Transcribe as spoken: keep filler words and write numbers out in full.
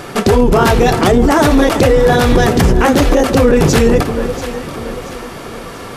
பூவாக அள்ளாம கெல்லாம அதுக்க துடிச்சிரு